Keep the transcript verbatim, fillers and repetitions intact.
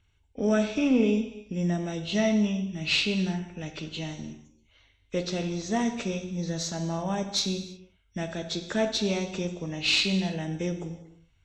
Ua hili lina majani na shina la kijani. Petali zake ni za samawati na katikati yake kuna shina la mbegu